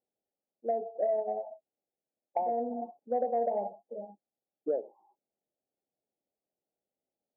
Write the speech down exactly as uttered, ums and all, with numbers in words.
Like, uh, then what about art? Yeah. Yes.